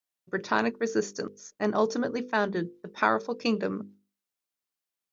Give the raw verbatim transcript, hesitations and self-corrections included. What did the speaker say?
Brittonic resistance and ultimately founded the powerful kingdom